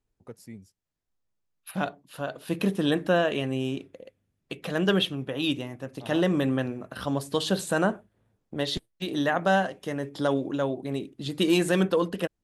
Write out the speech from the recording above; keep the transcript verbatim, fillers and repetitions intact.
وكات سينز. ف... ففكرة اللي انت يعني الكلام ده مش من بعيد، يعني انت اه. بتتكلم من من خمستاشر سنة. ماشي، اللعبة كانت لو لو يعني جي تي ايه زي ما انت قلت